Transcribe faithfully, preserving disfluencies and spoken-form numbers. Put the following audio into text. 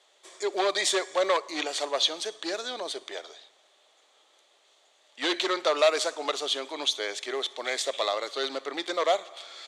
Uno dice, bueno, ¿y la salvación se pierde o no se pierde? Y hoy quiero entablar esa conversación con ustedes, quiero exponer esta palabra. Entonces, ¿me permiten orar?